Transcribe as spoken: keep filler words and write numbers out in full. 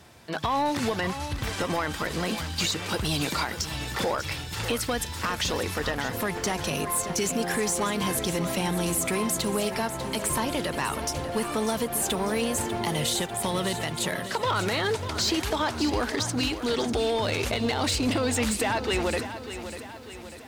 An all-woman, but more importantly, you should put me in your cart. Pork. It's what's actually for dinner. For decades, Disney Cruise Line has given families dreams to wake up excited about, with beloved stories and a ship full of adventure. Come on, man. She thought you were her sweet little boy, and now she knows exactly what a